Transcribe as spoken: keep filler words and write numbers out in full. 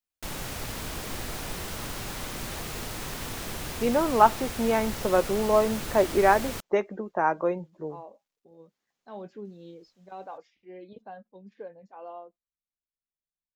Mi nun lasis niajn savadulojn kaj iradis dekdu tagojn plu. 好，我那我祝你寻找导师一帆风顺，能找到